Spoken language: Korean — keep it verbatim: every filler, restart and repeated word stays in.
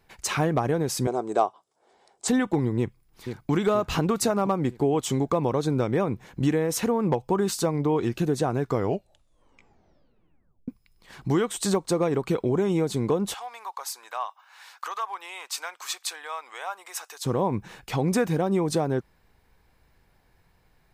잘 마련했으면 합니다. 칠육공육님, 우리가 반도체 하나만 믿고 중국과 멀어진다면 미래의 새로운 먹거리 시장도 잃게 되지 않을까요? 무역 수지 적자가 이렇게 오래 이어진 건 처음인 것 같습니다. 그러다 보니 지난 구십칠 년 외환위기 사태처럼 경제 대란이 오지 않을